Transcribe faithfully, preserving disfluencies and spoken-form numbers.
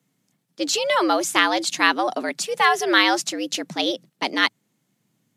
Did you know most salads travel over two thousand miles to reach your plate, but not